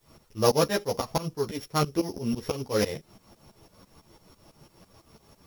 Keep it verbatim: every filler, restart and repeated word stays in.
লগতে প্ৰকাশন প্ৰতিষ্ঠানটোৰ উন্মোচন কৰে।